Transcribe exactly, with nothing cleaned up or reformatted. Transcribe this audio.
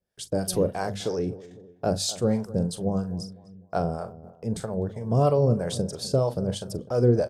That's what actually uh, strengthens one's uh, internal working model and their sense of self and their sense of other, that